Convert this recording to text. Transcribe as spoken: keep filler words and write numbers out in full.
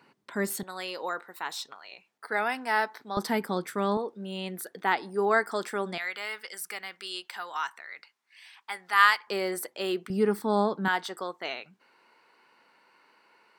personally or professionally. Growing up multicultural means that your cultural narrative is going to be co-authored. And that is a beautiful, magical thing.